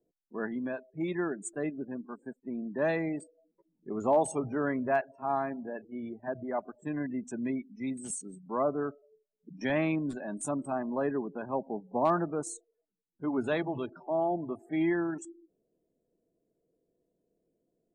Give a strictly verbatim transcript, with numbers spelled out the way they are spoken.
where he met Peter and stayed with him for fifteen days. It was also during that time that he had the opportunity to meet Jesus' brother, James, and sometime later with the help of Barnabas, who was able to calm the fears